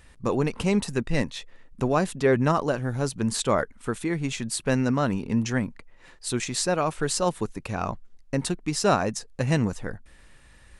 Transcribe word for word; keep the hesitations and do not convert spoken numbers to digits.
But when it came to the pinch, the wife dared not let her husband start, for fear he should spend the money in drink. So she set off herself with the cow, and took besides a hen with her.